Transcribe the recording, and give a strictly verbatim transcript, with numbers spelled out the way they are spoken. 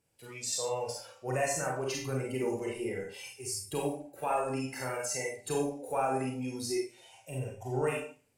three songs. Well, that's not what you're going to get over here. It's dope quality content, dope quality music, and a great